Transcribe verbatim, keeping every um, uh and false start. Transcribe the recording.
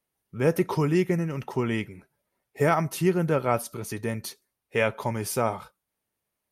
Werte Kolleginnen und Kollegen, Herr amtierender Ratspräsident, Herr Kommissar!